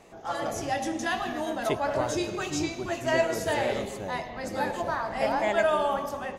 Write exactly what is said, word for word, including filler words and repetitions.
Allora sì, aggiungiamo il numero quattro cinque cinque zero sei. Eh, questo è il numero, insomma,